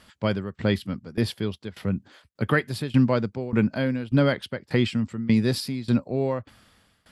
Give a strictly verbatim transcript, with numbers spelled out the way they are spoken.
by the replacement, but this feels different. A great decision by the board and owners. No expectation from me this season or